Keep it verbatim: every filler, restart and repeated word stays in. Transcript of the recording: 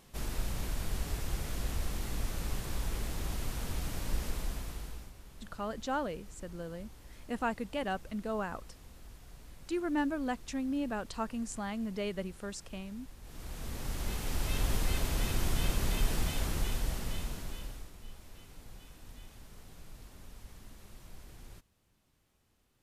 I'd call it jolly, said Lily, if I could get up and go out. Do you remember lecturing me about talking slang the day that he first came?